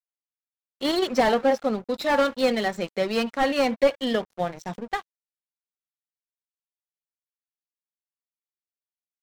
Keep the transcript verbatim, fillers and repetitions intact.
y ya lo coges con un cucharón y en el aceite bien caliente lo pones a fritar.